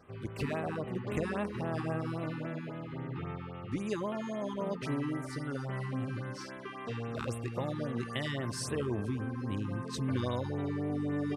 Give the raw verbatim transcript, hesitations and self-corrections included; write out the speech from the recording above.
Look out, look out, beyond all truths and lies. That's the only answer we need to know.